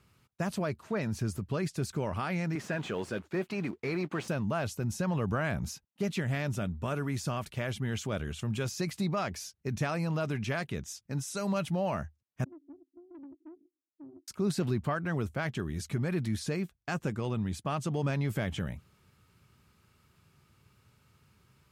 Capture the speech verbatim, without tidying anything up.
That's why Quince is the place to score high-end essentials at fifty to eighty percent less than similar brands. Get your hands on buttery soft cashmere sweaters from just sixty bucks, Italian leather jackets, and so much more. Exclusively partner with factories committed to safe, ethical, and responsible manufacturing.